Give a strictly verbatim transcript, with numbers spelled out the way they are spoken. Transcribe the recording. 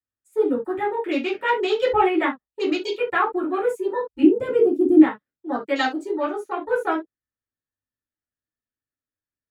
ସେ ଲୋକଟା ମୋ କ୍ରେଡିଟ୍ କାର୍ଡ ନେଇକି ପଳେଇଲା। ଏମିତିକି ତା ପୂର୍ବରୁ ସିଏ ମୋ ପିନଟା ବି ଦେଖିଥିଲା। ମତେ ଲାଗୁଛି ମୋର ସବୁ ସ